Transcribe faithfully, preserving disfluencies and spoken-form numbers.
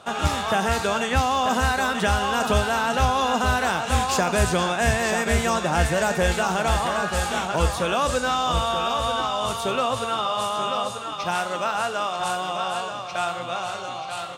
ته دنیا حرم جنت و لعلا حرم شب جمعه میاد حضرت زهرا اطلبنا اطلبنا کربلا کربلا